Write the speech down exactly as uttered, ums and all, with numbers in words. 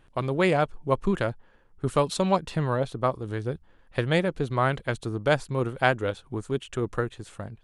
On the way up, Wapoota, who felt somewhat timorous about the visit, had made up his mind as to the best mode of address with which to approach his friend.